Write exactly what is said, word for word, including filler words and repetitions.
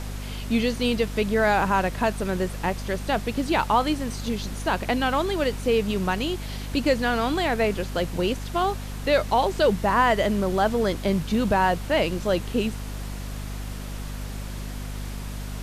You just need to figure out how to cut some of this extra stuff, because yeah, all these institutions suck. And not only would it save you money, because not only are they just like wasteful, they're also bad and malevolent and do bad things, like case